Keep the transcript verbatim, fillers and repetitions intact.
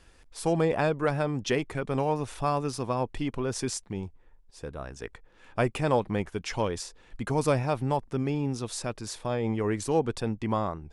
So may Abraham, Jacob, and all the fathers of our people assist me, said Isaac. I cannot make the choice, because I have not the means of satisfying your exorbitant demand.